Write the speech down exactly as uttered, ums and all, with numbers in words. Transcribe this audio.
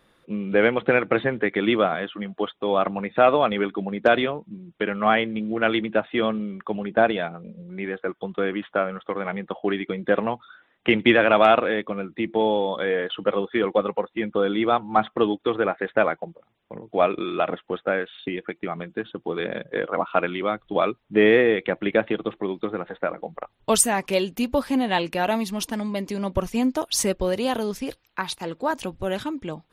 Debemos tener presente que el I V A es un impuesto armonizado a nivel comunitario, pero no hay ninguna limitación comunitaria, ni desde el punto de vista de nuestro ordenamiento jurídico interno, que impida gravar eh, con el tipo eh, superreducido, el cuatro por ciento del I V A, más productos de la cesta de la compra. Con lo cual, la respuesta es sí, efectivamente, se puede eh, rebajar el I V A actual de que aplica a ciertos productos de la cesta de la compra. O sea, que el tipo general, que ahora mismo está en un veintiuno por ciento, se podría reducir hasta el cuatro por ciento, por ejemplo.